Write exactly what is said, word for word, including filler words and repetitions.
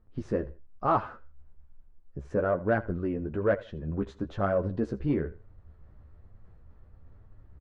He said, "Ah!" and set out rapidly in the direction in which the child had disappeared.